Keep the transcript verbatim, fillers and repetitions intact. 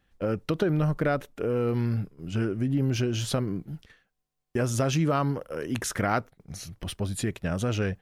toto je mnohokrát, že vidím, že, že sa... Ja zažívam x krát z pozície kňaza, že